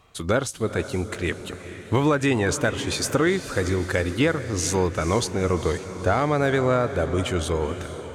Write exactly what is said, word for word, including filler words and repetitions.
Государство таким крепким. Во владение старшей сестры входил карьер с золотоносной рудой. Там она вела добычу золота.